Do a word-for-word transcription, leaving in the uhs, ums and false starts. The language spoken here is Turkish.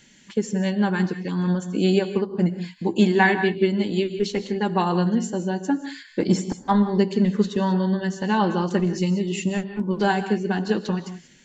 kesimlerin de bence planlaması iyi yapılıp hani bu iller birbirine iyi bir şekilde bağlanırsa zaten ve İstanbul'daki nüfus yoğunluğunu mesela azaltabileceğini düşünüyorum. Bu da herkesi bence otomatik